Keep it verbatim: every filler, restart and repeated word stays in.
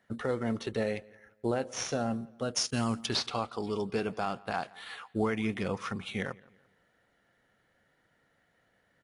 the program today. Let's, um, let's now just talk a little bit about that. Where do you go from here?